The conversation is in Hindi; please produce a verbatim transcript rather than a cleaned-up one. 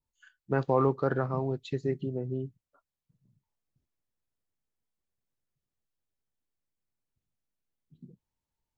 मैं फॉलो कर रहा हूँ अच्छे से कि नहीं।